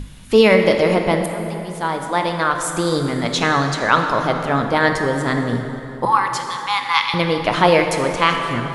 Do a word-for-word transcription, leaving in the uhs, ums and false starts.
feared that there had been something besides letting off steam in the challenge her uncle had thrown down to his enemy, or to the men that enemy could hire to attack him.